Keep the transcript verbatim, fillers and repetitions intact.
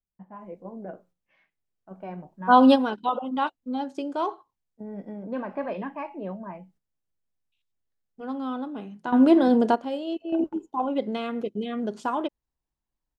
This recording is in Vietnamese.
Sao thì cũng không được. Ok, một nốt. Không, nhưng mà Golden Dog nó trứng cốt. Ừ, ừ. Nhưng mà cái vị nó khác nhiều không mày? Nó ngon lắm mày. Tao không biết nữa, mà tao thấy so với Việt Nam, Việt Nam được sáu điểm.